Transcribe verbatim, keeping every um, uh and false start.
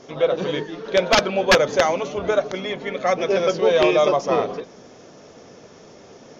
امبارح في الليل كان بعد المباراه بساعه ونص، والبارح في الليل فين قعدنا ثلاث سوايع ولا اربع ساعات.